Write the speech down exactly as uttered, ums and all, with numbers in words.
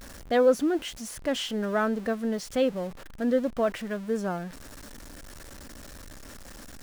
There was much discussion around the governor's table under the portrait of the Tsar.